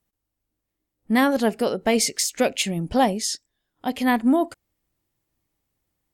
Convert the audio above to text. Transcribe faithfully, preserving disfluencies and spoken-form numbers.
Now that I've got the basic structure in place, I can add more